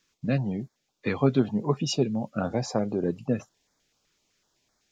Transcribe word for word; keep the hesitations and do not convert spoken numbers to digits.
Nanyue est redevenu officiellement un vassal de la dynastie.